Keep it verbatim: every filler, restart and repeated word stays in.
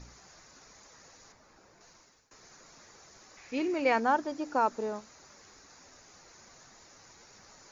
фильмы леонардо ди каприо